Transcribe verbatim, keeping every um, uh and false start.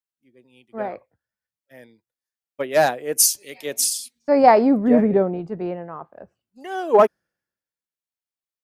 you need to right. go. And but yeah, it's it gets. So yeah, you really yeah. don't need to be in an office. No, I.